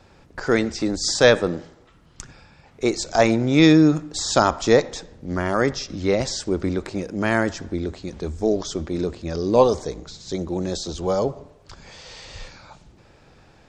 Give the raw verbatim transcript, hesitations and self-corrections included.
Corinthians seven. It's a new subject, marriage. Yes, we'll be looking at marriage, we'll be looking at divorce, we'll be looking at a lot of things, singleness as well.